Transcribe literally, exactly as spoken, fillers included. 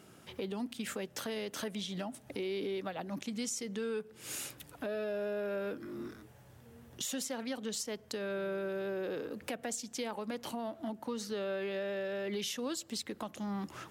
Et donc, il faut être très, très vigilant. Et voilà, donc l'idée, c'est de euh, se servir de cette euh, capacité à remettre en, en cause euh, les choses, puisque quand on,